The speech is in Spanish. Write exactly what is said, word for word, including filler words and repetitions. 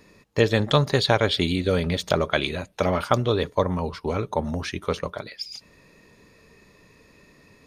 Desde entonces ha residido en esta localidad, trabajando de forma usual con músicos locales.